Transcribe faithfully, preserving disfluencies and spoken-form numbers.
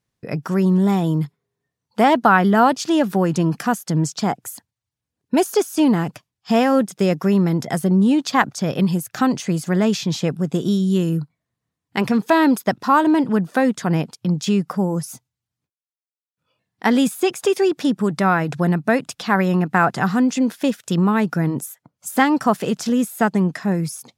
a green lane, thereby largely avoiding customs checks. Mister Sunak hailed the agreement as a new chapter in his country's relationship with the E U and confirmed that Parliament would vote on it in due course. At least sixty-three people died when a boat carrying about one hundred fifty migrants sank off Italy's southern coast.